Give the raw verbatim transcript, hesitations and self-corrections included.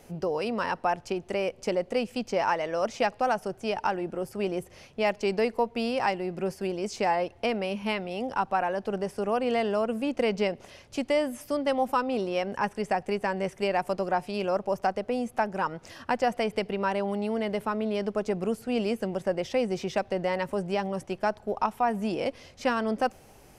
Doi mai apar cei trei, cele trei fiice ale lor și actuala soție a lui Bruce Willis, iar cei doi copii ai lui Bruce Willis și ai Emmy Hemming apar alături de surorile lor vitrege. Citez, suntem o familie, a scris actrița în descrierea fotografiilor postate pe Instagram. Aceasta este prima reuniune de familie după ce Bruce Willis, în vârstă de șaizeci și șapte de ani, a fost diagnosticat cu afazie și a anunțat